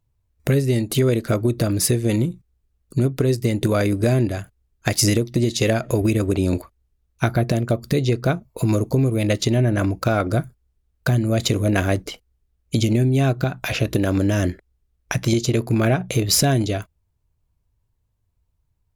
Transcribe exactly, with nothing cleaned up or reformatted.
President Yoweri Kaguta Museveni niwe President wa Uganda akizire kutegyekera obwire buringwa. Akatandika kutegyeka omu rukumi rwenda kinana na mukaaga kandi wakiriho na hati. Egi niyo myaka ashatu na munana. Ategekere kumara ebisanja